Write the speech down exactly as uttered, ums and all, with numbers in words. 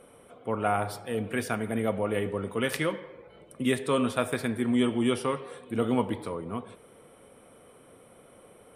por la empresa Mecánica Polea y por el colegio, y esto nos hace sentir muy orgullosos de lo que hemos visto hoy, ¿no?